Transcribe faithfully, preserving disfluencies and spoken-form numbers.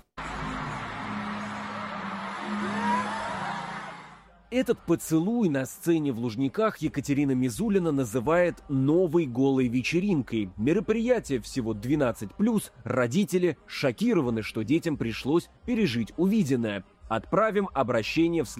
Этот поцелуй на сцене в Лужниках Екатерина Мизулина называет «новой голой вечеринкой». Мероприятие всего двенадцать плюс, родители шокированы, что детям пришлось пережить увиденное. Отправим обращение в следующее.